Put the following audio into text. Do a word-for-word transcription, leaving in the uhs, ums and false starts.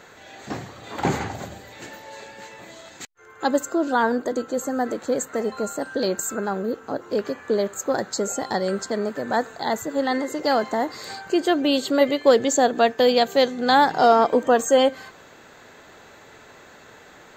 अब इसको राउंड तरीके से मैं देखिए इस तरीके से प्लेट्स बनाऊंगी और एक एक प्लेट्स को अच्छे से अरेंज करने के बाद ऐसे हिलाने से क्या होता है कि जो बीच में भी कोई भी सरबट या फिर ना ऊपर से